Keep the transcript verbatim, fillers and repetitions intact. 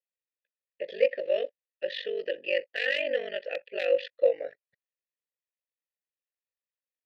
It like wol as soe der gjin ein oan it applaus komme.